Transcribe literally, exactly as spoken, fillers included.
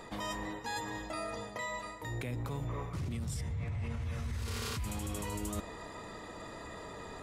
Gecko Music.